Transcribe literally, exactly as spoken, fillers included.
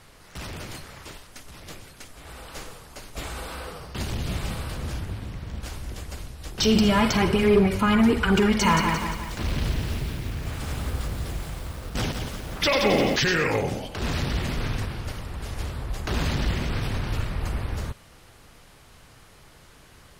J D I Tiberium Refinery under attack. Double kill!